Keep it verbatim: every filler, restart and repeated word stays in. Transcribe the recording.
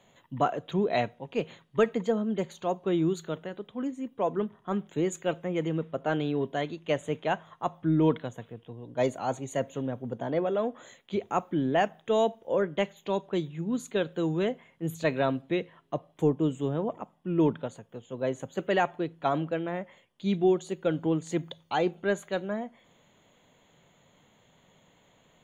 Through app, okay. But जब हम desktop का यूज़ करते हैं तो थोड़ी सी प्रॉब्लम हम फेस करते हैं यदि हमें पता नहीं होता है कि कैसे क्या अपलोड कर सकते हैं। तो गाइज आज की इस एपिसोड में आपको बताने वाला हूँ कि आप लैपटॉप और डेस्कटॉप का यूज़ करते हुए इंस्टाग्राम पे अब फोटोज़ जो है वो अपलोड कर सकते हो। सो गाइज सबसे पहले आपको एक काम करना है, कीबोर्ड से कंट्रोल शिफ्ट आई प्रेस करना है।